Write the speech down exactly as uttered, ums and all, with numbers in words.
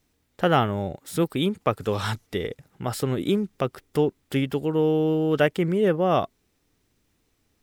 ただあのすごくインパクトがあって、まあそのインパクトというところだけ見れば